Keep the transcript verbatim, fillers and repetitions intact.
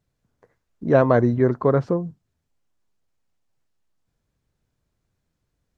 y amarillo el corazón.